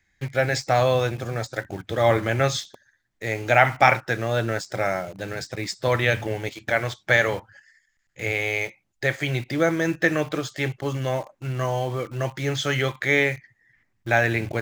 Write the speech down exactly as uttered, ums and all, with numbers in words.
siempre han estado dentro de nuestra cultura, o al menos en gran parte, ¿no? de, nuestra, de nuestra historia como mexicanos, pero eh, definitivamente en otros tiempos no, no, no pienso yo que la delincuencia